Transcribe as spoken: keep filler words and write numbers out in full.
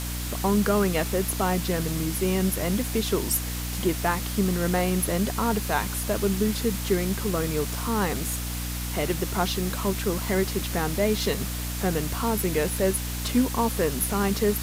for ongoing efforts by German museums and officials to give back human remains and artefacts that were looted during colonial times. Head of the Prussian Cultural Heritage Foundation, Hermann Parzinger, says too often scientists